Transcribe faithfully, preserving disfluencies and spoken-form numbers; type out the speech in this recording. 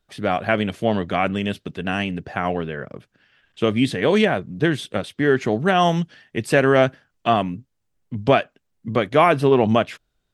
about having a form of godliness, but denying the power thereof. So if you say, oh yeah, there's a spiritual realm, et cetera, um, but but God's a little much